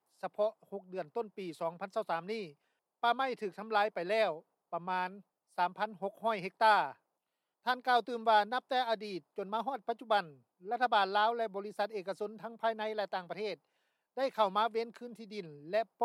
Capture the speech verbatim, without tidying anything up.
เฉพาะหกเดือนต้นปีสองพันยี่สิบสามนี้ป่าไม้ถูกทำลายไปแล้วประมาณ สามพันหกร้อย เฮกตาร์ท่านกล่าวตื่มว่านับแต่อดีตจนมาฮอดปัจจุบันรัฐบาลลาวและบริษัทเอกชนทั้งภายในและต่างประเทศได้เข้ามาเว้นคืนที่ดินและ